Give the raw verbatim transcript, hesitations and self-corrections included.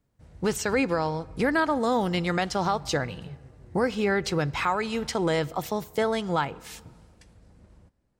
With Cerebral, you're not alone in your mental health journey. We're here to empower you to live a fulfilling life.